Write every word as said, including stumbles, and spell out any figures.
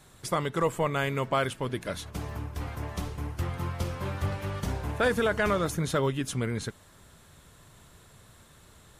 Στα μικρόφωνα είναι ο Πάρης Ποντίκας. Θα ήθελα, κάνοντας την εισαγωγή της σημερινής